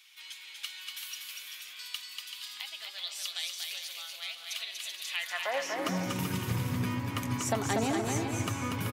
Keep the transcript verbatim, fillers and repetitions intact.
Some onions.